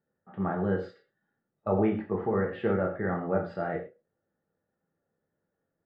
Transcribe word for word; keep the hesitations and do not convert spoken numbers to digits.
to my list a week before it showed up here on the website.